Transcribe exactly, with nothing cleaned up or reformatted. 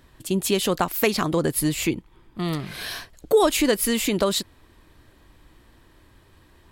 已经接受到非常多的资讯。嗯，过去的资讯都是